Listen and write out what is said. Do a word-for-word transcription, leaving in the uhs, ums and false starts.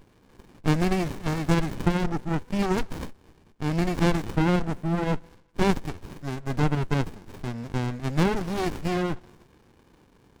and then he, and he got his job before Felix, and then he got his job before Festus, the, the governor Festus. And, and, and notice here,